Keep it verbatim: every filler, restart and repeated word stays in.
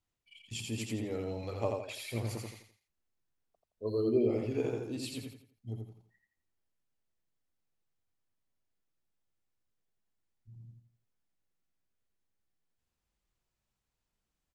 Hiç, hiç bilmiyorum onları Allah aşkına. Olabilir belki de hiç.